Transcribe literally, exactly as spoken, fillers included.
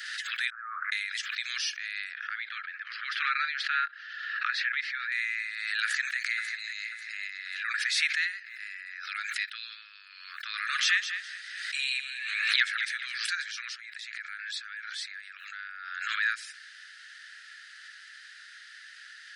discutir lo que discutimos eh, habitualmente. Por supuesto, la radio está al servicio de la gente que eh, lo necesite eh, durante todo, toda la noche y, y al servicio de todos ustedes, que son los oyentes y querrán saber si hay alguna novedad.